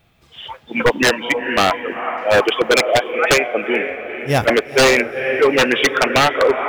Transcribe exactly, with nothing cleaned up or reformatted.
om wat meer muziek te maken. Uh, dus dat ben ik eigenlijk meteen gaan doen. Ja. En meteen veel meer muziek gaan maken ook